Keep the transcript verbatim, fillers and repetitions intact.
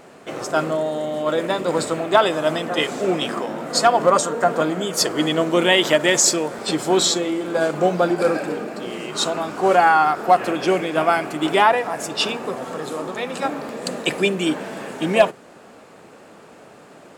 Stanno rendendo questo mondiale veramente unico. Siamo però soltanto all'inizio, quindi non vorrei che adesso ci fosse il bomba libero tutti. Sono ancora quattro giorni davanti di gare, anzi cinque, ho preso la domenica, e quindi il mio